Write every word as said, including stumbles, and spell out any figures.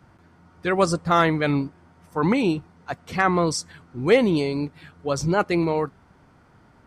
There was a time when, for me, a camel's whinnying was nothing more